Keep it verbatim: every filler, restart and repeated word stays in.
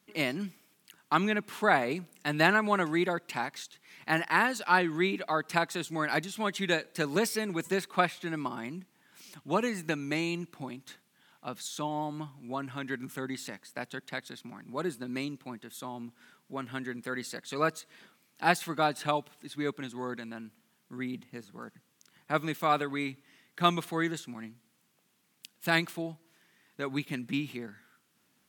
in, I'm going to pray, and then I want to read our text. And as I read our text this morning, I just want you to, to listen with this question in mind. What is the main point of Psalm one thirty-six? That's our text this morning. What is the main point of Psalm one thirty-six? So let's ask for God's help as we open his word and then read his word. Heavenly Father, we come before you this morning, thankful that we can be here,